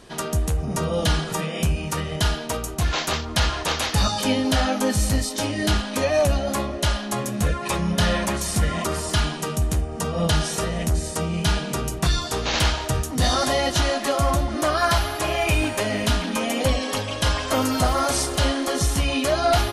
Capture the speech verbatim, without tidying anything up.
Oh, crazy. How can I resist you, girl? You're looking very sexy. Oh, sexy. Now that you're gone, my baby, yeah, I'm lost in the sea of